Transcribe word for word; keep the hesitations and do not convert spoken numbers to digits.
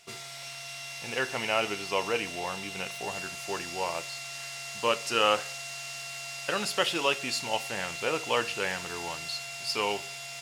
And the air coming out of it is already warm, even at four hundred forty watts. But uh, I don't especially like these small fans. I like large diameter ones. So